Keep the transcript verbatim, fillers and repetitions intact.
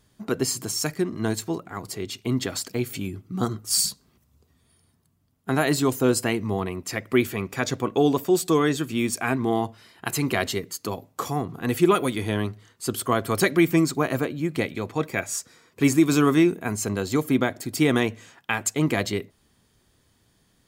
but this is the second notable outage in just a few months. And that is your Thursday morning tech briefing. Catch up on all the full stories, reviews, and more at Engadget dot com. And if you like what you're hearing, subscribe to our tech briefings wherever you get your podcasts. Please leave us a review and send us your feedback to T M A at Engadget.